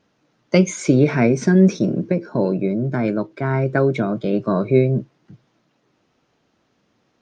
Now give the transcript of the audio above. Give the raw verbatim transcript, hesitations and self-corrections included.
的士喺新田碧豪苑第六街兜左幾個圈